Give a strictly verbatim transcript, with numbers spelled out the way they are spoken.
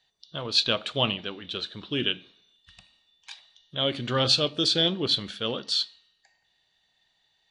That was step twenty that we just completed. Now we can dress up this end with some fillets.